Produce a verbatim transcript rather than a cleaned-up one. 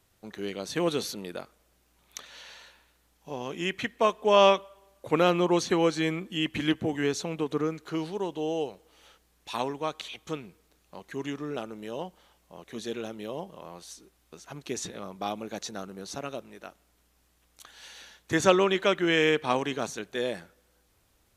교회가 세워졌습니다. 어, 이 핍박과 고난으로 세워진 이 빌립보 교회 성도들은 그 후로도 바울과 깊은 어, 교류를 나누며 어, 교제를 하며 어, 함께 마음을 같이 나누며 살아갑니다. 데살로니가 교회에 바울이 갔을 때